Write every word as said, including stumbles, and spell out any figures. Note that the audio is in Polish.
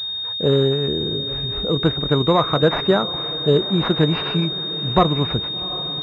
Europejska Partia Ludowa, chadecka i socjaliści bardzo dużo szczytni.